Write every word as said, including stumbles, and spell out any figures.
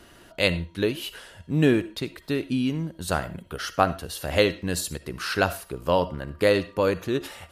Endlich nötigte ihn sein gespanntes Verhältnis mit dem schlaff gewordenen Geldbeutel